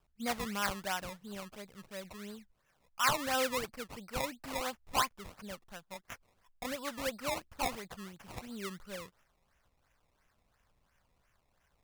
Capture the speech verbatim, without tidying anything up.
"Never mind, daughter," he answered encouragingly. "I know that it takes a great deal of practice to make perfect, and it will be a great pleasure to me to see you improve."